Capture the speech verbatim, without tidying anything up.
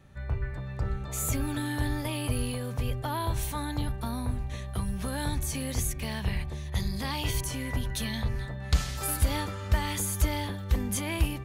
Sooner or later you'll be off on your own, a world to discover, a life to begin. Step by step and day